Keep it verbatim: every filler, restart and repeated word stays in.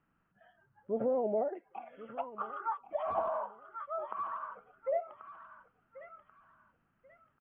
What's wrong, Mark? What's wrong, Mark?